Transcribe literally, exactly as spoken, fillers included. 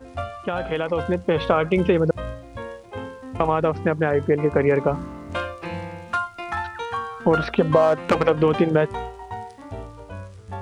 क्या खेला था उसने स्टार्टिंग से ही, मतलब कमा था उसने अपने आईपीएल के करियर का। और उसके बाद तो मतलब दो तीन मैच